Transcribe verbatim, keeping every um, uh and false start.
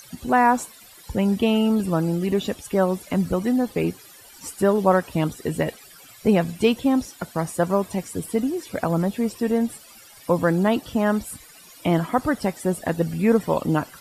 blast, playing games, learning leadership skills, and building their faith, Stillwater Camps is it. They have day camps across several Texas cities for elementary students, overnight camps, and Harper, Texas at the beautiful Nut